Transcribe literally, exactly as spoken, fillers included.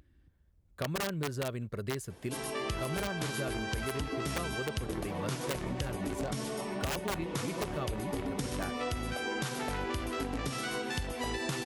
கம்ரான் மிர்சாவின் பிரதேசத்தில் கம்ரான் மிர்சாவின் பெயரில் குர்ஆன் ஓதப்படுவதை மறுத்த ஹிண்டார் மிர்சா காபூலில் வீட்டுக் காவலில் வைக்கப்பட்டார்.